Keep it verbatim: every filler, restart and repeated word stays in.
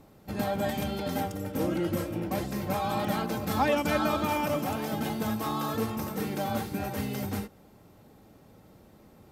ഭയമെല്ലാം മാറും.